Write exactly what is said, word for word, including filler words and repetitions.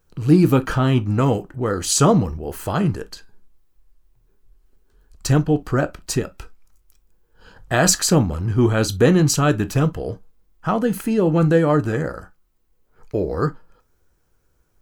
Leave a kind note where someone will find it. Temple prep tip. Ask someone who has been inside the temple how they feel when they are there. Or,